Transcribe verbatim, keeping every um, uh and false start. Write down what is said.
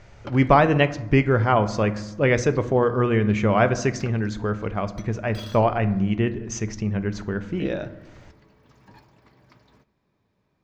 we buy the next bigger house. Like like I said before earlier in the show, I have a sixteen hundred square foot house because I thought I needed sixteen hundred square feet. Yeah.